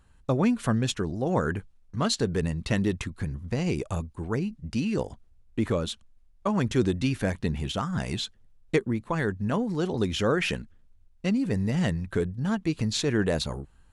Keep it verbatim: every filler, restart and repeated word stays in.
A wink from Mister Lord must have been intended to convey a great deal, because, owing to the defect in his eyes, it required no little exertion, and even then could not be considered as a